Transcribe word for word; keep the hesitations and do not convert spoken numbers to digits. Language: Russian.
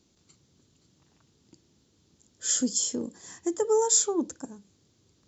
шучу это была шутка